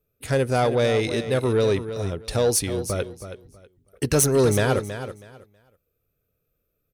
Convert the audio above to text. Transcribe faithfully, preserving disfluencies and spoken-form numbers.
kind of that kind way. Of that way. It never it really, really uh, tells you, tells but, you, but it doesn't really, doesn't matter. really matter.